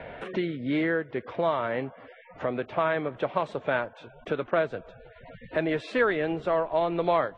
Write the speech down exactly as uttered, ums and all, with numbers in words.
fifty-year decline from the time of Jehoshaphat to the present. And the Assyrians are on the march.